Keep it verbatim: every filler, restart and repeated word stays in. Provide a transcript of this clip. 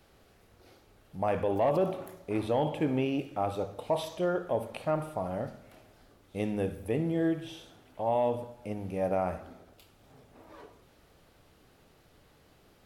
My beloved is unto me as a cluster of camphire in the vineyards of En-gedi.